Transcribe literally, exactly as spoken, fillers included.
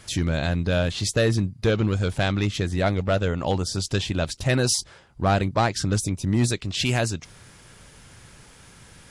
tumor, and uh, she stays in Durban with her family. She has a younger brother and older sister. She loves tennis, riding bikes, and listening to music, and she has a